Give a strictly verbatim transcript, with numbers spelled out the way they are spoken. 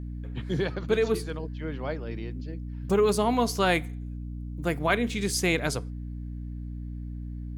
But it was she's an old Jewish white lady, isn't she? But it was almost like, like, why didn't you just say it as a